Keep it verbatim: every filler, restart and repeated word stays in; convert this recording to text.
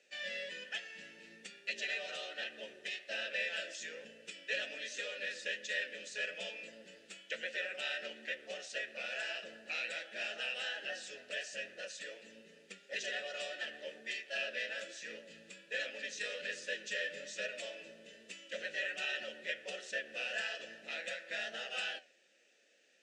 Échale borona, compita Venancio, de las municiones écheme un sermón. Yo prefiero, hermano, que por separado haga cada bala su presentación. Échale borona, compita Venancio, de las municiones écheme un sermón. Yo prefiero, hermano, que por separado haga cada bala.